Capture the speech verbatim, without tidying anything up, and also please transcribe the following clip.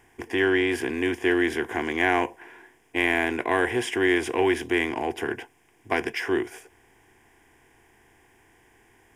theories and new theories are coming out, and our history is always being altered by the truth.